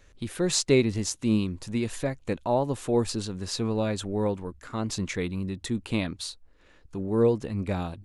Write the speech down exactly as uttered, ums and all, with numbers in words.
He first stated his theme to the effect that all the forces of the civilized world were concentrating into two camps, the world and God.